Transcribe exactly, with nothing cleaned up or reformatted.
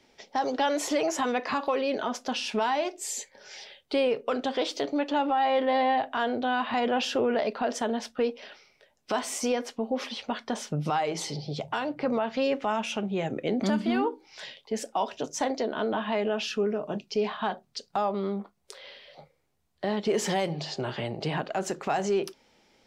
Wir haben ganz links haben wir Caroline aus der Schweiz, die unterrichtet mittlerweile an der Heilerschule École Saint-Esprit. Was sie jetzt beruflich macht, das weiß ich nicht. Anke Marie war schon hier im Interview. Mhm. Die ist auch Dozentin an der Heilerschule und die hat, ähm, äh, die ist Rentnerin. Die hat also quasi